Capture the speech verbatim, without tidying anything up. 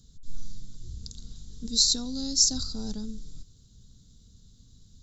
веселая сахара